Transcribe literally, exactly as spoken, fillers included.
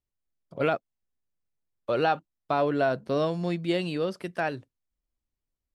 Hola, hola Paula, todo muy bien, ¿y vos qué tal?